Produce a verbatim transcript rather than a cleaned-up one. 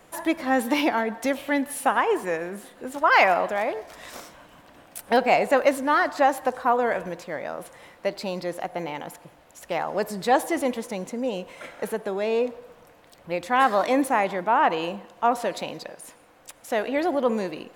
That's because they are different sizes. It's wild, right? Okay, so it's not just the color of materials that changes at the nanoscale. What's just as interesting to me is that the way they travel inside your body also changes. So here's a little movie